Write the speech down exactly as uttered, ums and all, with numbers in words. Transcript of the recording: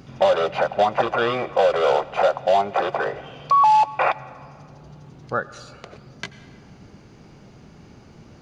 Audio check one, two, three. Audio check one, two, three. Works.